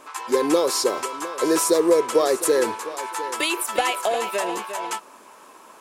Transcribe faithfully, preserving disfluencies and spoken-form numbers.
You know, sir. And it's a road boy thing. Beats by Oven.